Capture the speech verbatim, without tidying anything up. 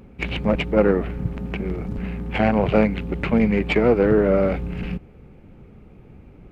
It's much better to handle things between each other. Uh,